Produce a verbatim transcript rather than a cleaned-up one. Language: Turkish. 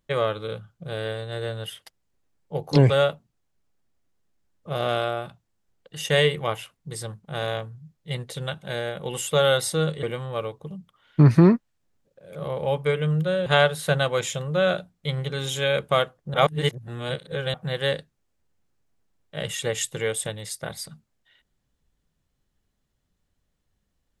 şey vardı. Ee, ne denir? Ne? Okulda ee, şey var bizim. Ee, interne, ee, uluslararası bölümü var okulun. Hı hı. O, o bölümde her sene başında İngilizce partnerleri eşleştiriyor seni istersen.